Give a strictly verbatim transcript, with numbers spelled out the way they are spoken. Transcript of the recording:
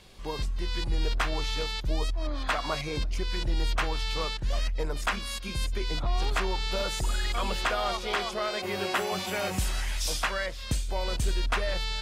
Bucks dipping in the Porsche, force. Got my head tripping in this Porsche truck, and I'm skeet skeet spitting absorb dust. I'm a star, she ain't trying to get abortions. I'm fresh, falling to the death.